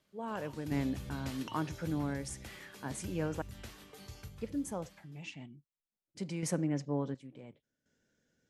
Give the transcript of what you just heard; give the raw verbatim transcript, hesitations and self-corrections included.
A lot of women, um, entrepreneurs, uh, C E Os, like give themselves permission to do something as bold as you did.